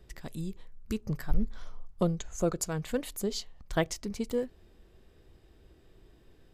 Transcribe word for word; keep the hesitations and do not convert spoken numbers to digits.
K I bieten kann. Und Folge zweiundfünfzig trägt den Titel